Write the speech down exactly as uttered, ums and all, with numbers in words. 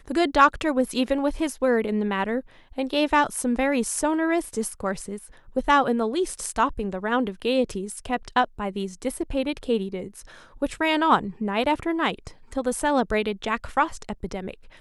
The good doctor was even with his word in the matter, and gave out some very sonorous discourses, without in the least stopping the round of gaieties kept up by these dissipated katydids, which ran on, night after night, till the celebrated Jack Frost epidemic,